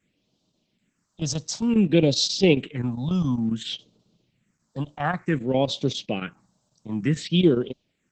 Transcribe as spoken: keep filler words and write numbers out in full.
is a team going to sink and lose an active roster spot in this year